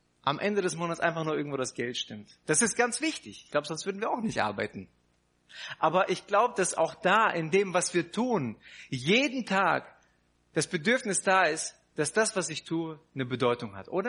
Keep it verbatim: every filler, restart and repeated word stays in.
am Ende des Monats einfach nur irgendwo das Geld stimmt. Das ist ganz wichtig. Ich glaube, sonst würden wir auch nicht arbeiten. Aber ich glaube, dass auch da, in dem, was wir tun, jeden Tag das Bedürfnis da ist, dass das, was ich tue, eine Bedeutung hat, oder?